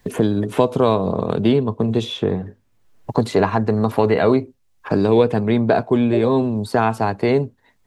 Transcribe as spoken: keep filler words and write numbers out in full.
في الفترة دي ما كنتش ما كنتش إلى حد ما فاضي قوي، فاللي هو تمرين بقى كل يوم ساعة ساعتين.